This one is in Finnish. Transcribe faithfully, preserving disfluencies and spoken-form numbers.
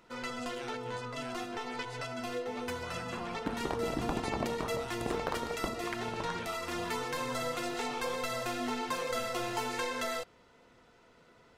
Sen jälkeen se mietin, että menikö se vähän